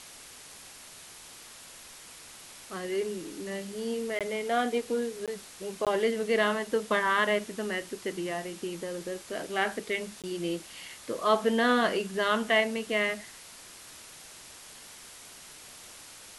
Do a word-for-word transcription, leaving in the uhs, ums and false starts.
अरे नहीं, मैंने ना देखो कॉलेज वगैरह में तो पढ़ा रहे थे तो मैं तो चली आ रही थी इधर उधर, क्लास अटेंड की नहीं। तो अब ना एग्जाम टाइम में क्या है।